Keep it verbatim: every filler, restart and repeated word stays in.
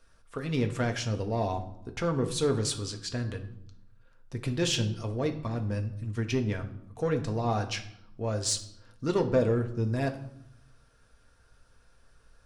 For any infraction of the law, the term of service was extended. The condition of white bondmen in Virginia, according to Lodge, was little better than that